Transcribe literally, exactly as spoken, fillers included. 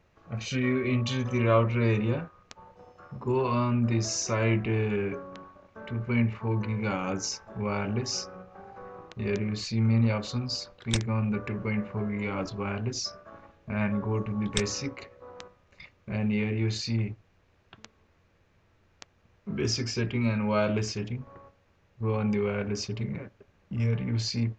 After you enter the router area, go on this side uh, two point four gigahertz wireless. Here you see many options. Click on the two point four gigahertz wireless and go to the basic, and here you see basic setting and wireless setting. Go on the wireless setting. Here you see